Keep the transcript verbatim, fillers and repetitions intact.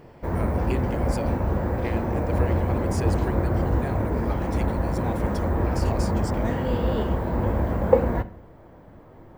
uh, in Gaza, and at the very bottom it says, "Bring them home now, and we'll have to take you guys off until the last hostages get out."